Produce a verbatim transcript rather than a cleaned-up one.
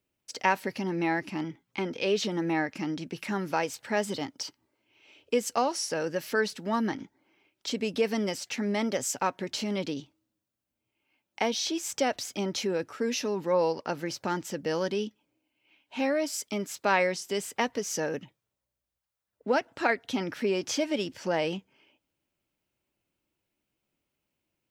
African American and Asian American to become vice president, is also the first woman to be given this tremendous opportunity. As she steps into a crucial role of responsibility, Harris inspires this episode. What part can creativity play